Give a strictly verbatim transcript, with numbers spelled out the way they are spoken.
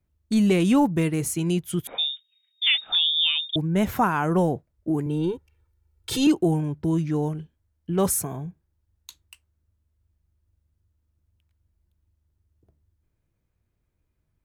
Ilẹ̀ yóò bẹ̀rẹ̀ sí ní tutù aago mẹ́fà àárọ̀ òní kí oòrùn tó yọ lọ́sàn-án.